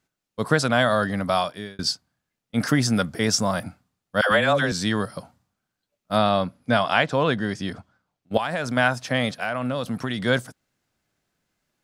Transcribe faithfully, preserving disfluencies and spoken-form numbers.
What Chris and I are arguing about is increasing the baseline. Right, right now there's zero. Um, now I totally agree with you. Why has math changed? I don't know. It's been pretty good for